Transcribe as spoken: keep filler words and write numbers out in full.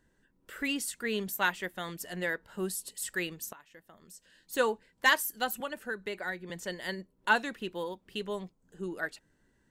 pre-Scream slasher films and there are post-Scream slasher films. So that's that's one of her big arguments, and and other people people who are